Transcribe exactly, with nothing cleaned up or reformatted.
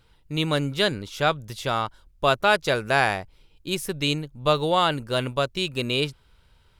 निमज्जन शब्द शा पता चलदा ऐ, इस दिन भगवान गणपति गणेश